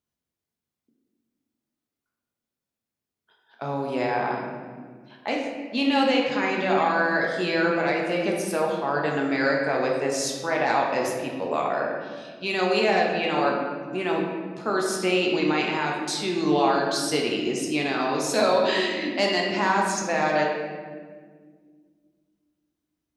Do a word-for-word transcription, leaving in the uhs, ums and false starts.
Oh, yeah. I th you know, they kinda are here, but I think it's so hard in America with as spread out as people are. You know, we have, you know, our you know, per state, we might have two large cities, you know, so and then past that, it